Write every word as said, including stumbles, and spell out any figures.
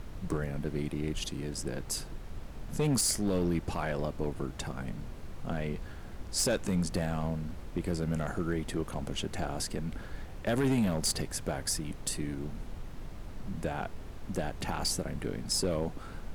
brand of A D H D is that things slowly pile up over time. I set things down because I'm in a hurry to accomplish a task, and everything else takes a backseat to that that task that I'm doing. So